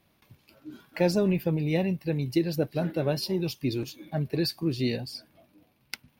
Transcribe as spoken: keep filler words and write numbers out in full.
Casa unifamiliar entre mitgeres de planta baixa i dos pisos, amb tres crugies.